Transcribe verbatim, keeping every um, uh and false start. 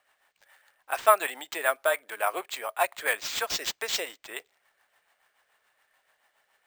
Afin de limiter l'impact de la rupture actuelle sur ces spécialités,